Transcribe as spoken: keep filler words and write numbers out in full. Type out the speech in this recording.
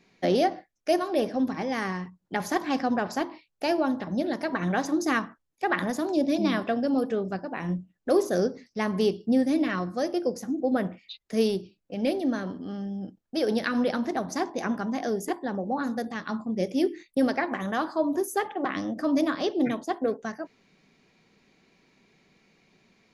nghĩ á, cái vấn đề không phải là đọc sách hay không đọc sách, cái quan trọng nhất là các bạn đó sống sao, các bạn đó sống như thế nào ừ. trong cái môi trường, và các bạn đối xử làm việc như thế nào với cái cuộc sống của mình. Thì nếu như mà ví dụ như ông đi, ông thích đọc sách thì ông cảm thấy ừ sách là một món ăn tinh thần, ông không thể thiếu. Nhưng mà các bạn đó không thích sách, các bạn không thể nào ép mình đọc sách được, và các